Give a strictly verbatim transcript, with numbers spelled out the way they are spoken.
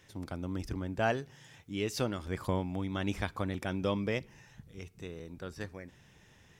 Es un candombe instrumental y eso nos dejó muy manijas con el candombe. Este, entonces, bueno,